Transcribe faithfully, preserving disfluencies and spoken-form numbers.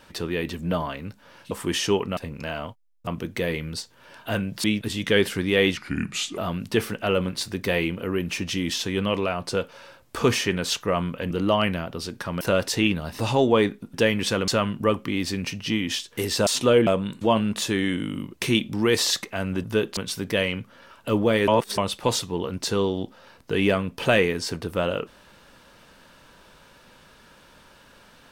until the age of nine. Off with short, I think now, numbered games. And as you go through the age groups, um, different elements of the game are introduced. So you're not allowed to push in a scrum, and the line out doesn't come at thirteen. I think the whole way dangerous element um, rugby is introduced is uh, slowly um, one to keep risk and the, the elements of the game away as far as possible until the young players have developed.